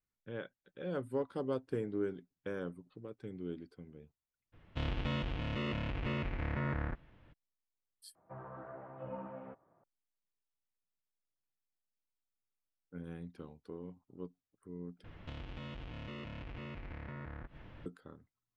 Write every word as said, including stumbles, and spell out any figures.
É, é, vou acabar tendo ele. É, vou acabar tendo ele também. É, então, tô, vou, vou ter, cara.